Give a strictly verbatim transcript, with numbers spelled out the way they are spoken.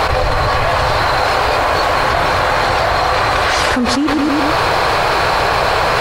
Complete